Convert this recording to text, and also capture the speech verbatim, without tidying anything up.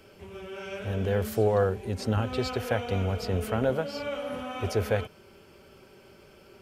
And therefore, it's not just affecting what's in front of us, it's affecting